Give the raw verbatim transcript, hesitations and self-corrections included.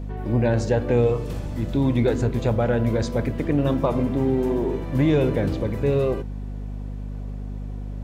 Penggunaan senjata itu juga satu cabaran juga sebab kita kena nampak benda tu real kan, sebab kita